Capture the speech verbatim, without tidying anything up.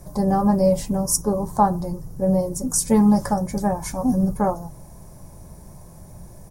Denominational school funding remains extremely controversial in the province.